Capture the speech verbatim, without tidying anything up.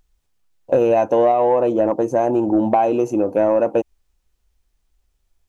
eh, a toda hora y ya no pensaba en ningún baile, sino que ahora